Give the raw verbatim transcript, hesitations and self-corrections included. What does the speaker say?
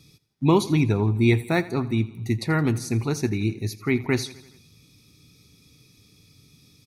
Mostly though, the effect of the determined simplicity is pre-Christian.